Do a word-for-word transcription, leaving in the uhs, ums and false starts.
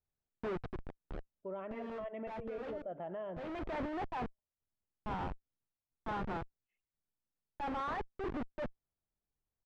पुराने जमाने में तो यही होता था ना। मैं क्या बोला था? हाँ हाँ हाँ समाज